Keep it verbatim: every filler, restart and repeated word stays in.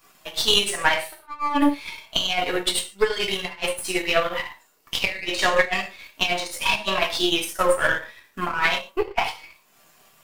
my keys and my phone, and it would just really be nice to be able to carry children and just hang my keys over my neck.